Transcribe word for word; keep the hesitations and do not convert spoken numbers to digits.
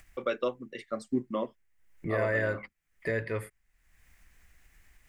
bei Dortmund echt ganz gut noch. Ja, aber, ja, der darf.